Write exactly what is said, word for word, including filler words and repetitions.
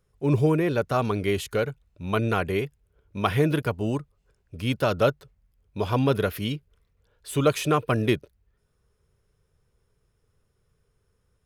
انہوں نے لتا منگیشکر، منا ڈے، مہندر کپور، گیتا دت، محمد رفیع، سلکھشنا پنڈت